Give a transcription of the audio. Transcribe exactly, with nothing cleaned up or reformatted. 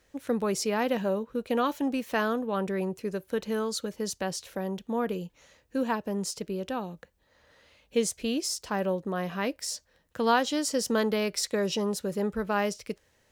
from Boise, Idaho, who can often be found wandering through the foothills with his best friend Morty, who happens to be a dog. His piece, titled My Hikes, collages his Monday excursions with improvised guitar